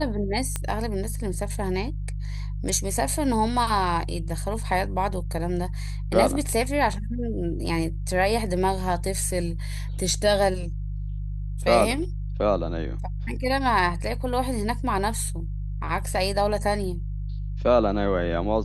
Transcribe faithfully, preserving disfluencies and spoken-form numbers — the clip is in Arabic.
اغلب الناس اغلب الناس اللي مسافره هناك مش مسافره ان هما يتدخلوا في حياه بعض والكلام ده. لا الناس لا. بتسافر عشان يعني تريح دماغها، تفصل، تشتغل. فعلا فاهم؟ فعلا ايوه. عشان كده ما هتلاقي كل واحد هناك مع نفسه، عكس اي دوله تانية. فعلا ايوه، هي معظم